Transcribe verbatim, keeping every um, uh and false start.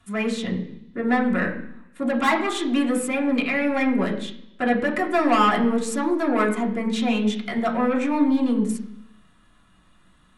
Translation. Remember, for the Bible should be the same in every language, but a book of the law in which some of the words had been changed and the original meanings